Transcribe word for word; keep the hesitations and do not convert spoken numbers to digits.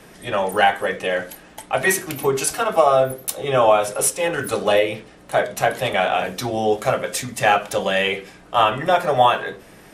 you know, rack right there. I basically put just kind of a, you know, a, a standard delay type type thing, a, a dual kind of a two-tap delay. Um, you're not going to want